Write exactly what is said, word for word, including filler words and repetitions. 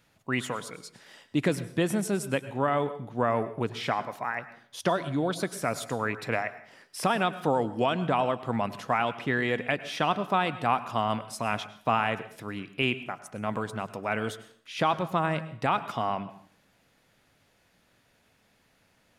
resources. Because businesses that grow, grow with Shopify. Start your success story today. Sign up for a one dollar per month trial period at shopify.com slash 538. That's the numbers, not the letters. Shopify.com